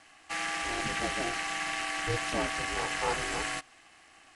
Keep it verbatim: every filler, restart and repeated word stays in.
uh, because of the choices not hard enough.